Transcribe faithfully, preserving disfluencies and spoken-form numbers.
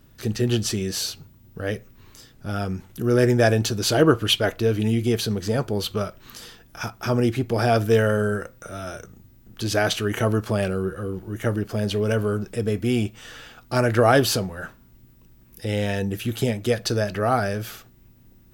contingencies, right? Um, relating that into the cyber perspective, you know, you gave some examples, but h- how many people have their uh, disaster recovery plan or, or recovery plans or whatever it may be on a drive somewhere? And if you can't get to that drive,